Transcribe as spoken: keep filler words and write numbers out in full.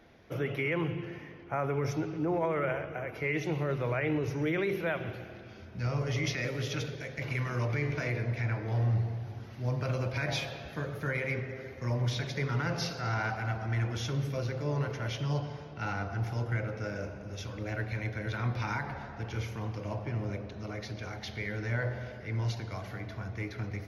The game, uh, there was no other uh, occasion where the line was really threatened. No, as you say, it was just a, a game of rugby played in kind of one one bit of the pitch for, for eighty for almost sixty minutes, uh, and I, I mean it was so physical and attritional. Uh, and full credit the the sort of Letterkenny players and Pack that just fronted up. You know, like the likes of Jack Spear there, he must have got through twenty, twenty-five